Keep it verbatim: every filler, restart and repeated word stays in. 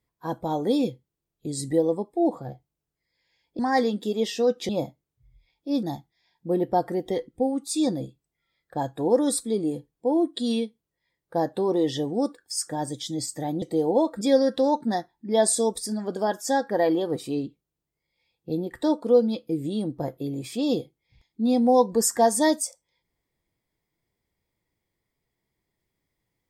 а полы из белого пуха. Маленькие решетчатые окна были покрыты паутиной, которую сплели пауки, которые живут в сказочной стране. И ок делают окна для собственного дворца королевы-фей. И никто, кроме Вимпа или феи, не мог бы сказать,